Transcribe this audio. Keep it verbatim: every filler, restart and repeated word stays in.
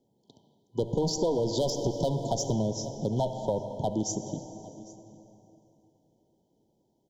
The poster was just to thank customers and not for publicity.